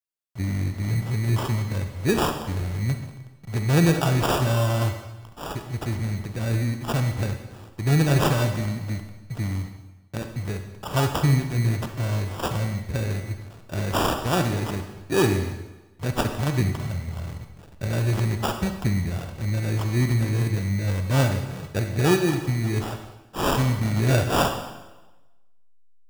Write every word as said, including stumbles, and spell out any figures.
introducing that this theory, the moment I saw, which is the guy who sometimes, the moment I saw the the the, uh, the cartoon image of Simon Pegg as Scotty, I said, hey, that's a carbon timeline. And I wasn't expecting that. And then I was reading it and uh, now, that there is the C B S